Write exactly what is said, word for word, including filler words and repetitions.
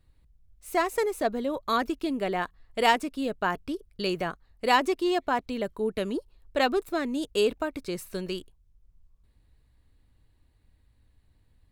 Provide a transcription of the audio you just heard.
శాసనసభలో ఆధిక్యం గల రాజకీయ పార్టీ లేదా రాజకీయ పార్టీల కూటమి ప్రభుత్వాన్ని ఏర్పాటు చేస్తుంది.